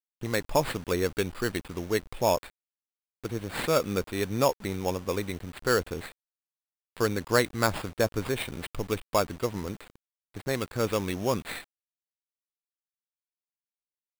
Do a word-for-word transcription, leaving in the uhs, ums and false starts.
He may possibly have been privy to the Whig plot, but it is certain that he had not been one of the leading conspirators, for in the great mass of depositions published by the government, his name occurs only once.